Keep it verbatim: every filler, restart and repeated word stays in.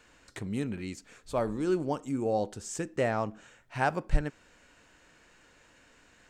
communities. So I really want you all to sit down, have a pen and